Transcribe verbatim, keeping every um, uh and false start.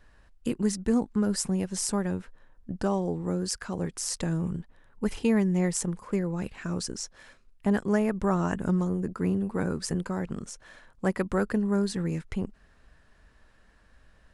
It was built mostly of a sort of dull rose-colored stone, with here and there some clear white houses, and it lay abroad among the green groves and gardens, like a broken rosary of pink.